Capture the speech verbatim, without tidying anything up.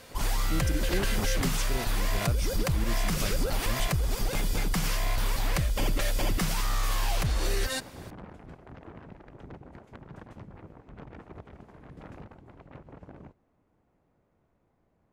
Entre outros, livros foram publicados, culturas e paisagens.